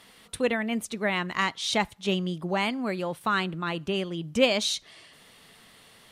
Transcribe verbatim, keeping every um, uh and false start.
Twitter and Instagram at Chef Jamie Gwen, where you'll find my daily dish.